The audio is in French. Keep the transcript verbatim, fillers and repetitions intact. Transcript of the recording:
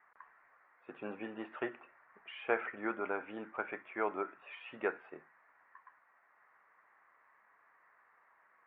C'est une ville-district, chef-lieu de la ville-préfecture de Shigatse.